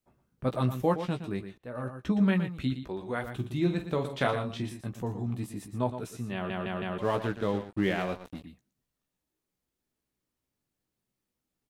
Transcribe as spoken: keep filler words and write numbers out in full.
But unfortunately, there are too many people who have to deal with those challenges and for whom this is not a scenario, rather though reality.